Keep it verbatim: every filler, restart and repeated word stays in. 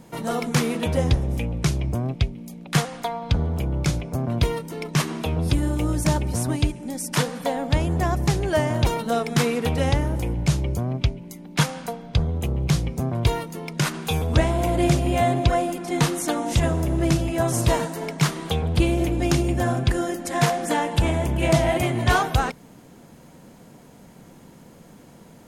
Love me to death. Use up your sweetness till there ain't nothing left. Love me to death. Ready and waiting, so show me your stuff. Give me the good times, I can't get enough.